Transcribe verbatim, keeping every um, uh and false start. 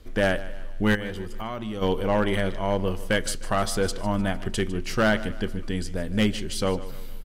that. Whereas with audio, it already has all the effects processed on that particular track and different things of that nature. So